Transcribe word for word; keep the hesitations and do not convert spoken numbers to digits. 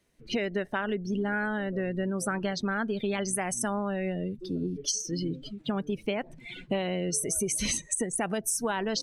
que de faire le bilan de, de nos engagements, des réalisations euh, qui, qui, qui ont été faites. Euh, c'est, c'est, c'est, ça va de soi, là.